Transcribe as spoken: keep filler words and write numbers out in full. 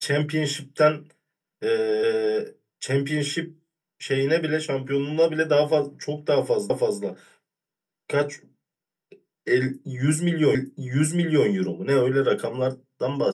Championship'ten eee Championship şeyine bile, şampiyonluğuna bile daha fazla, çok daha fazla fazla. Kaç el, yüz milyon yüz milyon euro mu? Ne öyle rakamlardan bahsediyor.